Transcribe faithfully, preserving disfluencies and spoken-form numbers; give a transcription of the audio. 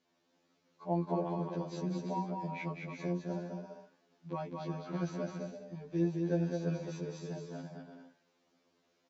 Concord Hotel Spa and Shopping Center, Bright Hill Crescent, and Visitor Services Center.